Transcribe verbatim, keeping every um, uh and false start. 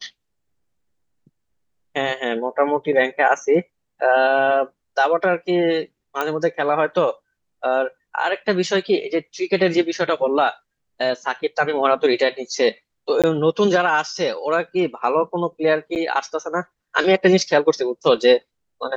হ্যাঁ হ্যাঁ, মোটামুটি র্যাঙ্কে আছি। আহ দাবাটা আর কি মাঝে মধ্যে খেলা হয় তো। আর আরেকটা বিষয় কি, এই যে ক্রিকেটের যে বিষয়টা বললা, আহ, সাকিব তামিম ওরা তো রিটায়ার নিচ্ছে, তো এই নতুন যারা আসছে ওরা কি ভালো কোনো প্লেয়ার কি আসতেছে না? আমি একটা জিনিস খেয়াল করছি বুঝছো, যে মানে